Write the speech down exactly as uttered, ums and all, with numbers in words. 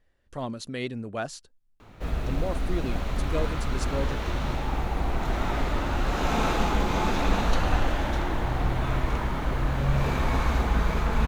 promise made in the West, the more freely to go into this world.